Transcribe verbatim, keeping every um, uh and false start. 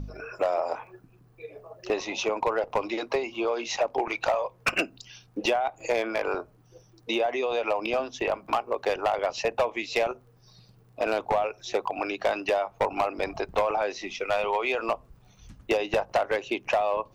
la decisión correspondiente y hoy se ha publicado ya en el Diario de la Unión, se llama lo que es la Gaceta Oficial, en el cual se comunican ya formalmente todas las decisiones del gobierno y ahí ya está registrado